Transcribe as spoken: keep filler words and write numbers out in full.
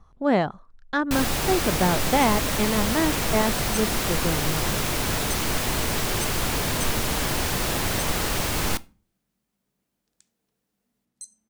Well, I must think about that, and I must ask Mister Grandma.